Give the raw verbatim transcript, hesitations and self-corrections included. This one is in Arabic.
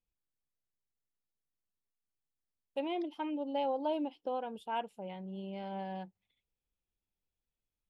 تمام الحمد لله. والله محتارة مش عارفة يعني.